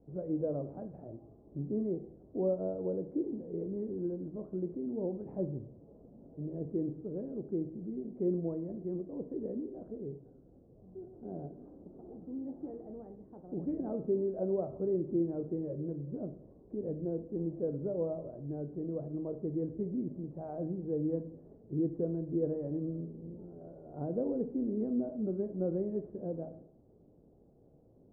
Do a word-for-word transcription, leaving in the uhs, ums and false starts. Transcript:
فإذا راه بحال بحال فهمتيني. ولكن يعني الفرق اللي كاين وهو بالحجم، يعني كاين الصغير وكاين كبير، كاين موين، كاين متوسط يعني الى اخره. اه دوينا فيها الانواع اللي حاضره. وكاين عاوتاني الانواع اخرين، كاين عاوتاني عندنا بزاف، كاين عندنا ثاني ترزا، وعندنا ثاني واحد الماركه ديال فيكي سميتها عزيزه، هي هي الثمن ديالها يعني هذا، ولكن هي ما ما بينش هذا